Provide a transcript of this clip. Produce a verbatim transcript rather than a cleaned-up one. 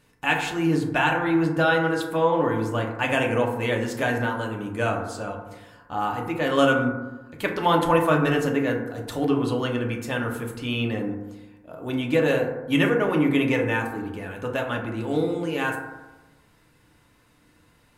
Actually, his battery was dying on his phone, or he was like, I gotta get off the air. This guy's not letting me go. So uh, I think I let him, I kept him on twenty-five minutes. I think I, I told him it was only gonna be ten or fifteen. And uh, when you get a, you never know when you're gonna get an athlete again. I thought that might be the only athlete.